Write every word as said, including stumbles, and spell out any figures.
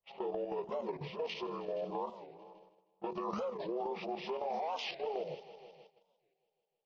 hospital that doesn't exist any longer, but their headquarters was in a hospital.